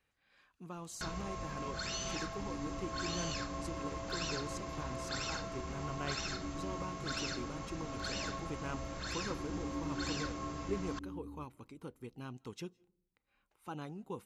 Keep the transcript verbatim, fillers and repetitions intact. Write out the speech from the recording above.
Vào sáng nay tại Hà Nội, Chủ tịch Quốc hội Nguyễn Thị Kim Ngân dự lễ công bố sách vàng sáng tạo Việt Nam năm nay do Ban Thường trực Ủy ban Trung ương Mặt trận Tổ quốc Việt Nam phối hợp với Bộ Khoa học Công nghệ, Liên hiệp các hội khoa học và kỹ thuật Việt Nam tổ chức. Phản ánh của